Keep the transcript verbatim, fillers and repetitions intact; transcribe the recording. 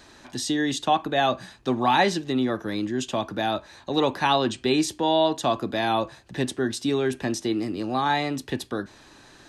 The series, talk about the rise of the New York Rangers, talk about a little college baseball, talk about the Pittsburgh Steelers, Penn State and the Lions, Pittsburgh.